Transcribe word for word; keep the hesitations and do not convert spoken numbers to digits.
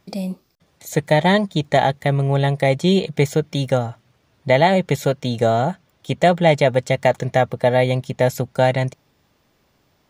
Dan sekarang kita akan mengulang kaji episod tiga. Dalam episod tiga, kita belajar bercakap tentang perkara yang kita suka dan